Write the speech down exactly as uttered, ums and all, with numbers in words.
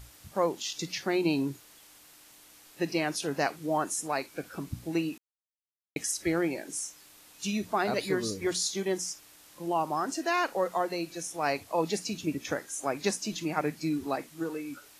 approach to training the dancer that wants like the complete experience. Do you find Absolutely. that your your students glom onto that, or are they just like, oh, just teach me the tricks, like just teach me how to do like really